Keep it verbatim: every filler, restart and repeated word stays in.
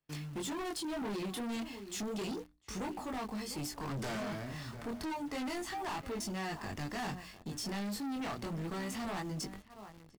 요즘으로 치면 뭐 일종의 중개인? 브로커라고 할 수 있을 것 같아요. 네. 보통 때는 상가 앞을 지나가다가 이 지나는 손님이 어떤 물건을 사러 왔는지